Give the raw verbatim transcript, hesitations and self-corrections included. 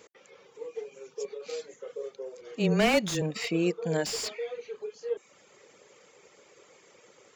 имейджин фитнес